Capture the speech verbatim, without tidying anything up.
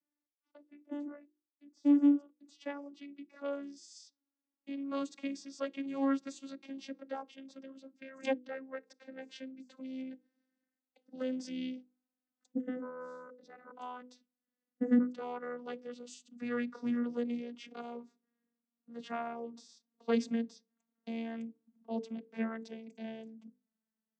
I think that's right. It's, it's challenging because in most cases, like in yours, this was a kinship adoption, so there was a very direct connection between Lindsay, her, is that her aunt, and her daughter. Like, there's a very clear lineage of the child's placement and ultimate parenting, and